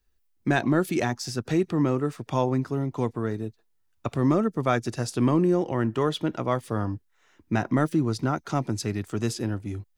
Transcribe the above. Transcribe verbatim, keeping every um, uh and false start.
Matt Murphy acts as a paid promoter for Paul Winkler Incorporated. A promoter provides a testimonial or endorsement of our firm. Matt Murphy was not compensated for this interview.